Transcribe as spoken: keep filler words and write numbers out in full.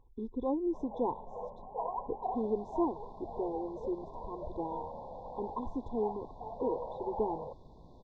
He could only suggest that he himself would go as soon as to Camperdown and ascertain what ought to be done.